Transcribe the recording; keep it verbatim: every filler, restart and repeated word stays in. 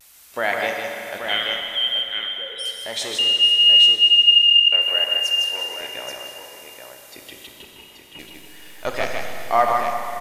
bracket. A bracket. Actually, actually, our brackets before we get going. Before we get going. Do, do, do, do, do, do, do. Okay. Our bracket.